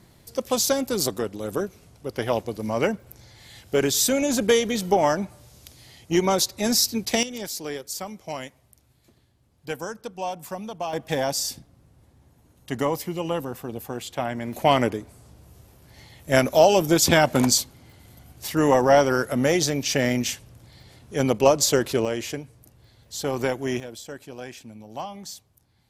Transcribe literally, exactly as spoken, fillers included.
The placenta is a good liver with the help of the mother. But as soon as a baby's born, you must instantaneously at some point divert the blood from the bypass to go through the liver for the first time in quantity. And all of this happens through a rather amazing change in the blood circulation, so that we have circulation in the lungs,